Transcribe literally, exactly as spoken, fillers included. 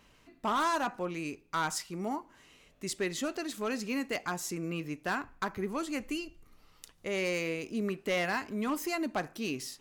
Πάρα πολύ άσχημο, τις περισσότερες φορές γίνεται ασυνείδητα, ακριβώς γιατί ε, η μητέρα νιώθει ανεπαρκής.